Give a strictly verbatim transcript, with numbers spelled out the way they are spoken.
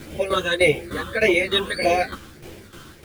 కానీ ఎక్కడ ఏజెంట్ ఇక్కడ